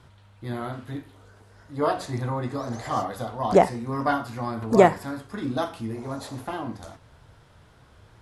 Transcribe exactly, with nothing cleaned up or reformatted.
You know, you actually had already got in the car, is that right? Yeah. So you were about to drive away. Yeah. So it's pretty lucky that you actually found her.